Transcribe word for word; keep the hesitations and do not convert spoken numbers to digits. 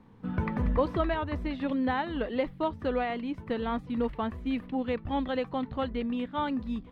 Au sommaire de ce journal, les forces loyalistes lancent une offensive pour reprendre le contrôle de Mirangi